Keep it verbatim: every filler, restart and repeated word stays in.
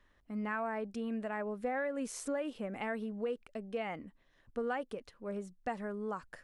And now I deem that I will verily slay him ere he wake again. Belike it were his better luck.